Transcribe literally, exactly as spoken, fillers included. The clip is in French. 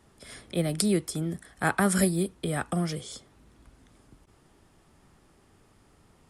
et la guillotine à Avrillé et à Angers.